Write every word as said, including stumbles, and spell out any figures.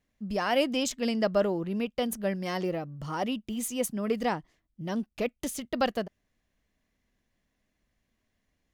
ಬ್ಯಾರೆ ದೇಶಗಳಿಂದ ಬರೋ ರಿಮಿಟ್ಟನ್ಸ್‌ಗಳ್ ಮ್ಯಾಲಿರ ಭಾರಿ ಟಿ.ಸಿ.ಎಸ್. ನೋಡಿದ್ರ ನಂಗ್ ಕೆಟ್ಟ್ ಸಿಟ್ ಬರ್ತದ.